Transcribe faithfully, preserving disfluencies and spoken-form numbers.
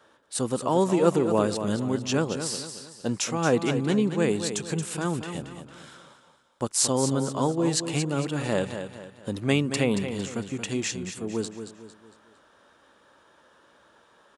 so that all the other wise men were jealous and tried in many ways to confound him. But Solomon always came out ahead and maintained his reputation for wisdom.